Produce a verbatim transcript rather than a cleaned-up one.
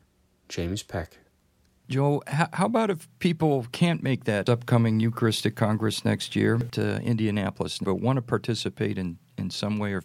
James Peck. Joel, how about if people can't make that upcoming Eucharistic Congress next year to Indianapolis but want to participate in, in some way or